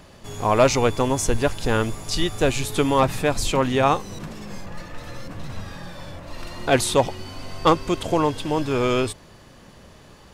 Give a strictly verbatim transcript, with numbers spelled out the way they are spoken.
Alors là, j'aurais tendance à dire qu'il y a un petit ajustement à faire sur l'I A. Elle sort un peu trop lentement de...